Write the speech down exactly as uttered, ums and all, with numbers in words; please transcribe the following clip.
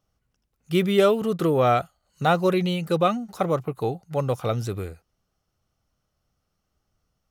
गिबियाव रुद्रआ नाग'रीनि गोबां खारबारफोरखौ बन्द खालामजोबो।